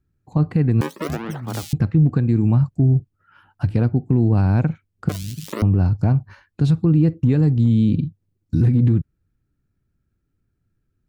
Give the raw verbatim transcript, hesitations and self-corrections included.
kok kayak dengar orang, tapi bukan di rumahku. Akhirnya aku keluar ke belakang, terus aku lihat dia lagi lagi duduk